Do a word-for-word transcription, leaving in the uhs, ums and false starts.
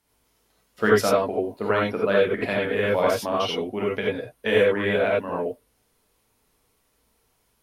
For example, the rank that later became Air Vice Marshal would have been Air Rear Admiral.